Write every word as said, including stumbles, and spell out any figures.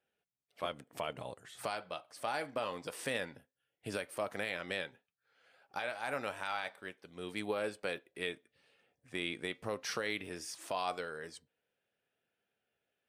Five five dollars. Five bucks. Five bones, a fin. He's like, fucking hey, I'm in. I, I don't know how accurate the movie was, but it the they portrayed his father as